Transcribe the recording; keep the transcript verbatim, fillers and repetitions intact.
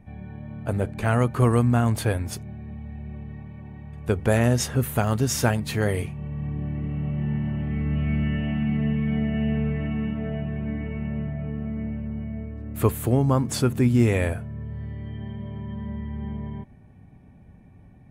and the Karakoram Mountains, the bears have found a sanctuary. For four months of the year,